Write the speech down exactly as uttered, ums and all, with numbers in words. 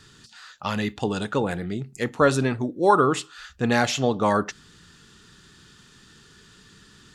on a political enemy, a president who orders the National Guard